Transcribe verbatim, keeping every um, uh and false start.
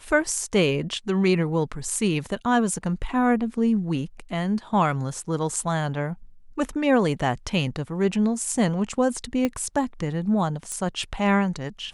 first stage, the reader will perceive that I was a comparatively weak and harmless little slander, with merely that taint of original sin which was to be expected in one of such parentage.